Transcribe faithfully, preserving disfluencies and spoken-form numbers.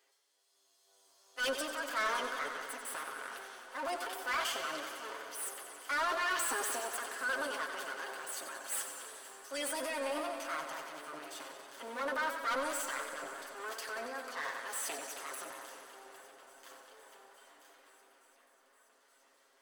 Thank you for calling Packets Accelerate, and we put flashing on your floors. All of our associates are currently helping our customers. Please leave your name and contact information, and one of our friendly staff members will return your call as soon as possible.